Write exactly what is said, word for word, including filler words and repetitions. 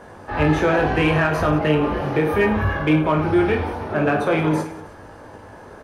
ensure that they have something different being contributed, and that's why you